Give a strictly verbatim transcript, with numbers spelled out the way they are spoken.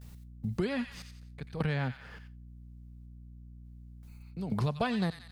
Б, которая, ну, глобальная